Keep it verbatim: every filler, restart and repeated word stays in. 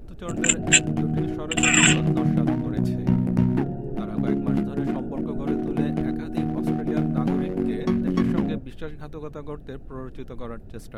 গুপ্তচরদের এক জটিল ষড়যন্ত্র নস্যাৎ করেছে। তারা কয়েক মাস ধরে সম্পর্ক গড়ে তুলে একাধিক অস্ট্রেলিয়ান নাগরিককে দেশের সঙ্গে বিশ্বাসঘাতকতা করতে প্ররোচিত করার চেষ্টা